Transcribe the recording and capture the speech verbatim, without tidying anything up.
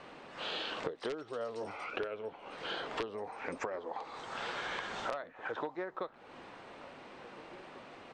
Right there's razzle, dazzle, frizzle, and frazzle. Alright, let's go get it cooked.